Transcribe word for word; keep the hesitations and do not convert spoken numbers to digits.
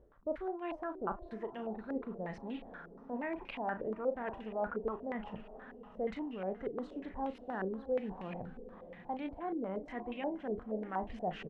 But pulling myself up so that no one could recognize me, I hired a cab and drove out to the Rocky-built mansion, sent him word that Mister DePelle's van was waiting for him, and in ten minutes had the young gentleman in my possession.